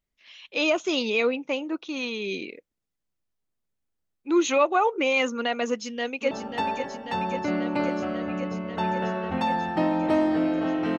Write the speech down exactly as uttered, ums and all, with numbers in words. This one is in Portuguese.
E assim, eu entendo que no jogo é o mesmo, né? Mas a dinâmica, dinâmica, dinâmica, dinâmica, dinâmica, dinâmica, dinâmica, dinâmica, dinâmica.